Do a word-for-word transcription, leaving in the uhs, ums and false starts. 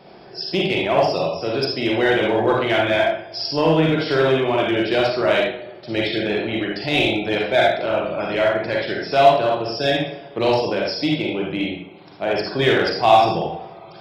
Speaking also, so just be aware that we're working on that slowly but surely. We want to do it just right to make sure that we retain the effect of uh, the architecture itself to help us sing, but also that speaking would be uh, as clear as possible.